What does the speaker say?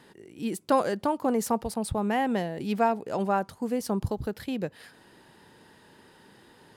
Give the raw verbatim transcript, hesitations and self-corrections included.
Il, tant, tant qu'on est cent pour cent soi-même, il va, on va trouver son propre tribe.